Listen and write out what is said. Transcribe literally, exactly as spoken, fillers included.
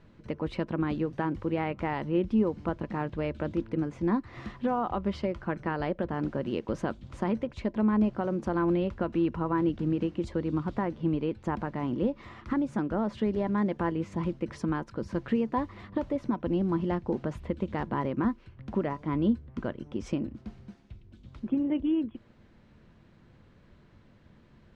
साहित्यको क्षेत्रमा योगदान पुर्याएका रेडियो पत्रकारद्वय प्रदीप तिमल सिन्हा र अभिषेक खड्कालाई प्रदान गरिएको छ। साहित्यिक क्षेत्रमा नै कलम चलाउने कवि भवानी घिमिरेकी छोरी महता घिमिरे चापागाईले हामीसँग अस्ट्रेलियामा नेपाली साहित्यिक समाजको सक्रियता र त्यसमा पनि महिलाको उपस्थितिका बारेमा कुराकानी गरेकी छिन्। जिन्दगी